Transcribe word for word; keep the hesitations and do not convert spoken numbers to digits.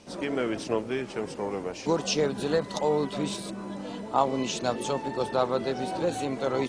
კი მე ვიცნობდი ჩემს ცხოვრებაში. გორჩი შევძლებთ ყოველთვის აღნიშნავთ სოფიკოს დაბადების დღეს, იმიტომ რომ